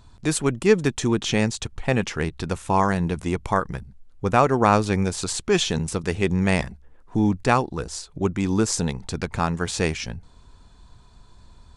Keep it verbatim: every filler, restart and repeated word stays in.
This would give the two a chance to penetrate to the far end of the apartment without arousing the suspicions of the hidden man, who doubtless would be listening to the conversation.